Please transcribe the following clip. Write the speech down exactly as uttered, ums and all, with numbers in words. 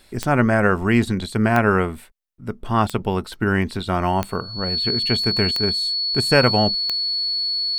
It's not a matter of reasons. It's a matter of the possible experiences on offer, right? It's just that there's this, the set of all